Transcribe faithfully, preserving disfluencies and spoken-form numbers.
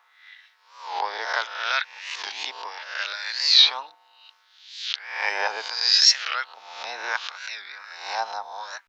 poder calcular este tipo de escala de medición, debería de tenerse siempre como media, promedio, mediana, moda,